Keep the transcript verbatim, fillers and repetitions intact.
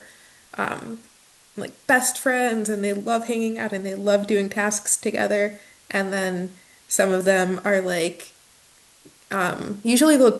um, like best friends and they love hanging out and they love doing tasks together. And then some of them are like, um, usually they'll